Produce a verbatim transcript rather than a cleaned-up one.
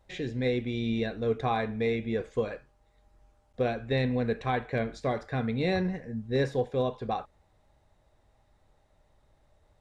is maybe at low tide, maybe a foot. But then when the tide co- starts coming in, this will fill up to about